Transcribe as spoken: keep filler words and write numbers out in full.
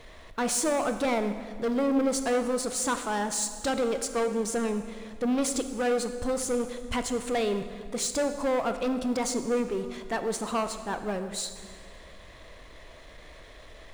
I saw again the luminous ovals of sapphire studding its golden zone, the mystic rows of pulsing petal flame, the still core of incandescent ruby that was the heart of that rose.